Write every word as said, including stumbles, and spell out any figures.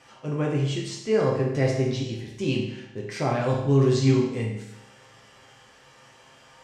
On whether he should still contest in G E fifteen, the trial will resume in